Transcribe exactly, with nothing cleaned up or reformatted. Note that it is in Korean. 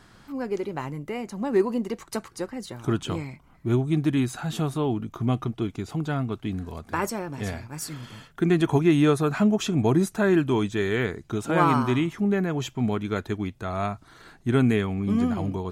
관광객들이 많은데 정말 외국인들이 북적북적하죠. 그렇죠. 예. 외국인들이 사셔서 우리 그만큼 또 이렇게 성장한 것도 있는 것 같아요. 맞아요, 맞아요, 예. 맞습니다. 근데 이제 거기에 이어서 한국식 머리 스타일도 이제 그 서양인들이 와. 흉내내고 싶은 머리가 되고 있다. 이런 내용이 음. 이제 나온 거거든요.